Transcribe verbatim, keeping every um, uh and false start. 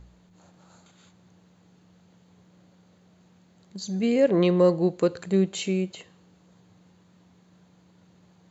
сбер не могу подключить